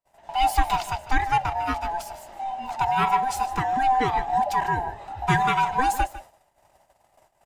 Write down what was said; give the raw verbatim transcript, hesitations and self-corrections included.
Paso del sector de terminal de buses. El terminal de buses de Green Valley, mucho robo. De una vergüenza.